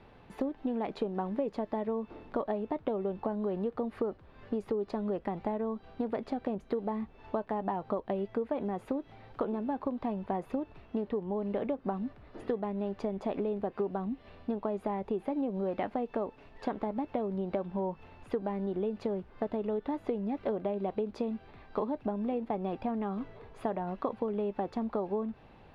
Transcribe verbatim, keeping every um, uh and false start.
Rút nhưng lại chuyển bóng về cho Taro. Cậu ấy bắt đầu luồn qua người như công phượng. Misu cho người cản Taro nhưng vẫn cho kèm Stuba. Waka bảo cậu ấy cứ vậy mà sút. Cậu nhắm vào khung thành và sút nhưng thủ môn đỡ được bóng. Stuba nhanh chân chạy lên và cứu bóng, nhưng quay ra thì rất nhiều người đã vây cậu. Trọng tài bắt đầu nhìn đồng hồ. Stuba nhìn lên trời và thấy lối thoát duy nhất ở đây là bên trên. Cậu hất bóng lên và nhảy theo nó. Sau đó cậu vô lê vào trong cầu gôn.